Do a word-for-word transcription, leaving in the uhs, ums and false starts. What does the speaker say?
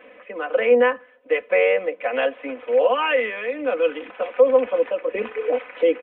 próxima reina de P M Canal cinco. ¡Ay, venga, Lolita! Todos vamos a votar por ti. Sí.